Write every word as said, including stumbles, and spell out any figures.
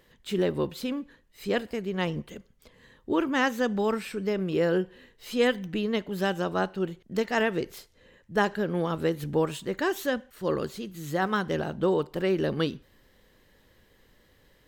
ci le vopsim fierte dinainte. Urmează borșul de miel, fiert bine cu zazavaturi de care aveți. Dacă nu aveți borș de casă, folosiți zeama de la două-trei lămâi.